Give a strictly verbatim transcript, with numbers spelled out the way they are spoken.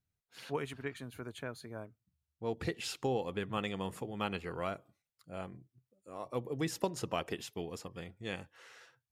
What is your predictions for the Chelsea game? Well, Pitch Sport have been running them on Football Manager, right? Um, are we sponsored by Pitch Sport or something? Yeah.